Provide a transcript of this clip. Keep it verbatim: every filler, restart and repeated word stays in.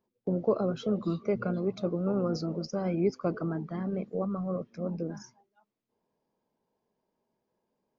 ubwo abashinzwe umutekano bicaga umwe mu bazunguzayi witwaga Madame Uwamahoro Theodose